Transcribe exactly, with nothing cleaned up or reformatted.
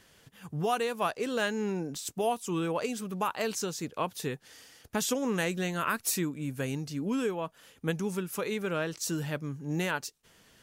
whatever, et eller andet sportsudøver, en som du bare altid har set op til. Personen er ikke længere aktiv i, hvad end de udøver, men du vil for evigt og altid have dem nært.